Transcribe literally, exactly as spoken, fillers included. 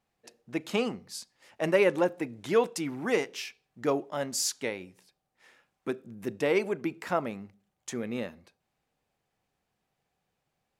the kings, and they had let the guilty rich go unscathed. But the day would be coming to an end.